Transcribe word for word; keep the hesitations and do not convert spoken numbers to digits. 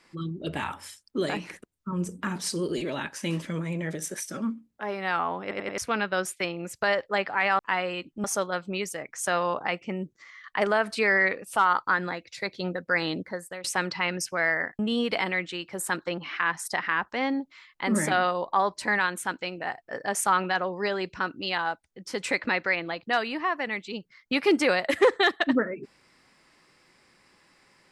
love a bath. Like, sounds absolutely relaxing for my nervous system. I know it's one of those things, but like I I also love music, so I can I loved your thought on like tricking the brain, because there's sometimes where I need energy because something has to happen. And right. so I'll turn on something that a song that'll really pump me up to trick my brain. Like, no, you have energy. You can do it. Right.